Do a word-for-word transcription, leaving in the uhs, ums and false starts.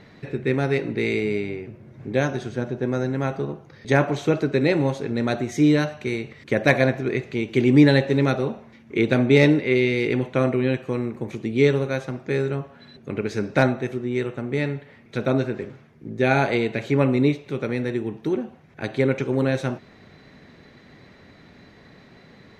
Este tema de, de, ya, de solucionar este tema del nemátodo. Ya por suerte tenemos nematicidas que, que atacan, este, que, que eliminan este nemátodo. Eh, también eh, hemos estado en reuniones con, con frutilleros de acá de San Pedro, con representantes frutilleros también, tratando este tema. Ya eh, trajimos al ministro también de Agricultura, aquí a nuestra comuna de San Pedro.